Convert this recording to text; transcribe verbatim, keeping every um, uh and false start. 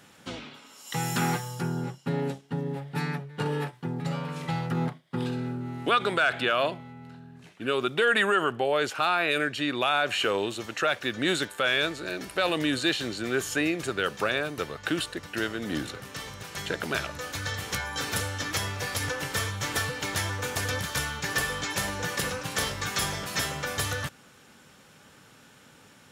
Welcome back, y'all. You know, the Dirty River Boys' high-energy live shows have attracted music fans and fellow musicians in this scene to their brand of acoustic-driven music. Check them out.